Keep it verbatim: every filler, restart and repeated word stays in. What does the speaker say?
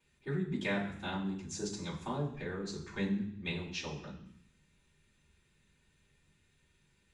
Here he begat a family consisting of five pairs of twin male children.